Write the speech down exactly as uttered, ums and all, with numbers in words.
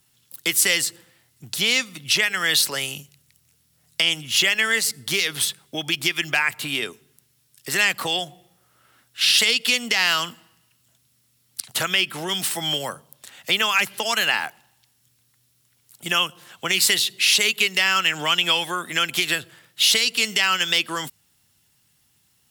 It says, give generously, and generous gifts will be given back to you. Isn't that cool? Shaken down to make room for more. And you know, I thought of that. You know, when he says shaken down and running over, you know, in the King James, shaken down and make room.